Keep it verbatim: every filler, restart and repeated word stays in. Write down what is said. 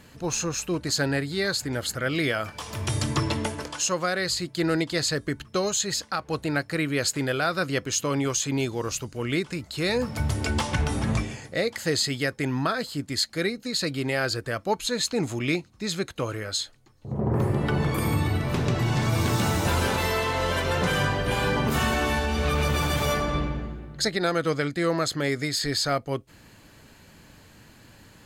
ποσοστού της ανεργίας στην Αυστραλία. Σοβαρές οι κοινωνικές επιπτώσεις από την ακρίβεια στην Ελλάδα, διαπιστώνει ο συνήγορος του πολίτη, και έκθεση για την μάχη της Κρήτης εγκαινιάζεται απόψε στην Βουλή της Βικτόριας. Ξεκινάμε το δελτίο μας με ειδήσεις από